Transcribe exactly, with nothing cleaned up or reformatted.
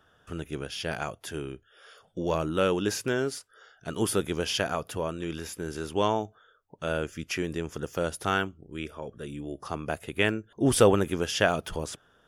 I want to give a shout out to all our loyal listeners, and also give a shout out to our new listeners as well. Uh, if you tuned in for the first time, we hope that you will come back again. Also, I want to give a shout out to our